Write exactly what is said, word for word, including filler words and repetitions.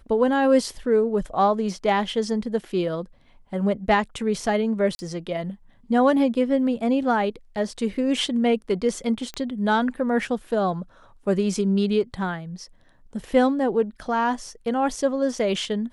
But when I was through with all these dashes into the field, and went back to reciting verses again, no one had given me any light as to who should make the disinterested, non-commercial film for these immediate times, the film that would class in our civilization